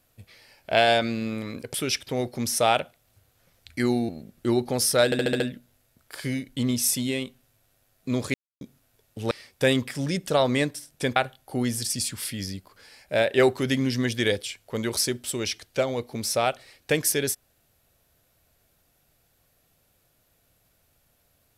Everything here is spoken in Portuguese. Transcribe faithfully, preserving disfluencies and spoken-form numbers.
Um, pessoas que estão a começar, eu, eu aconselho que iniciem num ritmo. Têm que literalmente tentar com o exercício físico. Uh, é o que eu digo nos meus diretos. Quando eu recebo pessoas que estão a começar, tem que ser assim.